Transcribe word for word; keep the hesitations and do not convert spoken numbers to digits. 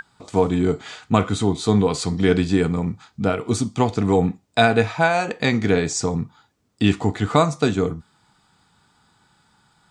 var det ju Marcus Olsson då som gled igenom där. Och så pratade vi om, är det här en grej som I F K Kristianstad gör?